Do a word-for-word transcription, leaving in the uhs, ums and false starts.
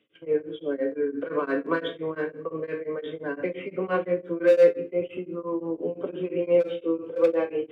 meses, não é? De trabalho, mais de um ano, como devem imaginar. Tem sido uma aventura e tem sido um prazer imenso trabalhar nisso.